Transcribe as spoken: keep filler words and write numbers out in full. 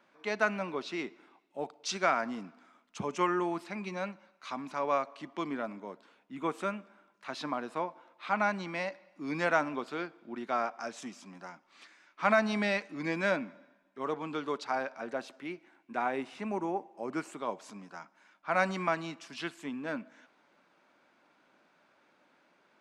깨닫는 것이 억지가 아닌 저절로 생기는 감사와 기쁨이라는 것, 이것은 다시 말해서 하나님의 은혜라는 것을 우리가 알 수 있습니다. 하나님의 은혜는 여러분들도 잘 알다시피 나의 힘으로 얻을 수가 없습니다. 하나님만이 주실 수 있는